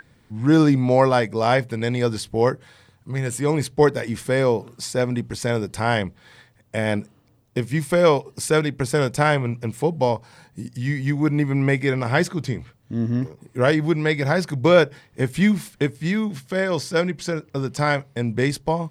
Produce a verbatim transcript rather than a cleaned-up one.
really more like life than any other sport. I mean, it's the only sport that you fail seventy percent of the time. And if you fail seventy percent of the time in, in football, you you wouldn't even make it in a high school team, mm-hmm. right? You wouldn't make it high school. But if you if you fail seventy percent of the time in baseball,